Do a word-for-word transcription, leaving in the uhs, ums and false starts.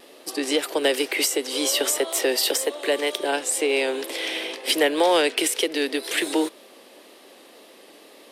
De dire qu'on a vécu cette vie sur cette, sur cette planète-là, c'est euh, finalement, euh, qu'est-ce qu'il y a de, de plus beau ?